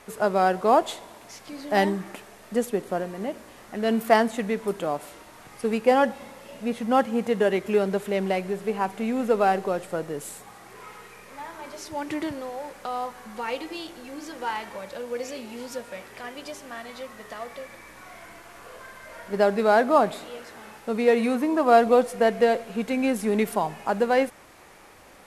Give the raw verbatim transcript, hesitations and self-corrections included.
of our gauge. Excuse me. And just wait for a minute, and then fans should be put off. So we cannot, we should not heat it directly on the flame like this. We have to use a wire gauge for this. Ma'am, I just wanted to know uh, why do we use a wire gauge, or what is the use of it? Can't we just manage it without it? Without the wire gauge? Yes, ma'am. So we are using the wire gauge so that the heating is uniform. Otherwise